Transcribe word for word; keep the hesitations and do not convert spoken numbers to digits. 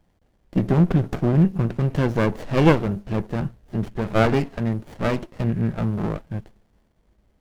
Die dunkelgrünen und unterseits helleren Blätter sind spiralig an den Zweigenden angeordnet.